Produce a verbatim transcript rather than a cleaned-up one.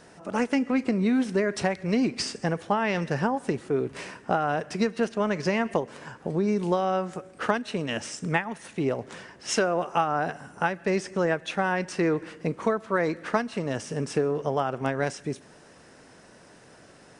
But I think we can use their techniques and apply them to healthy food. Uh, to give just one example, we love crunchiness, mouthfeel. So uh, I basically, I've tried to incorporate crunchiness into a lot of my recipes.